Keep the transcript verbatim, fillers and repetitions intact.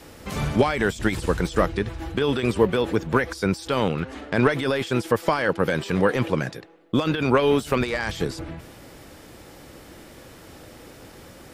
Wider streets were constructed, buildings were built with bricks and stone, and regulations for fire prevention were implemented. London rose from the ashes.